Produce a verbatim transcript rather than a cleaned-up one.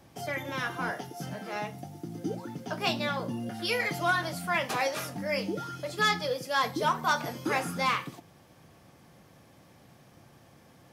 a certain amount of hearts, okay? Okay, now, here is one of his friends, alright, this is green. What you gotta do is you gotta jump up and press that.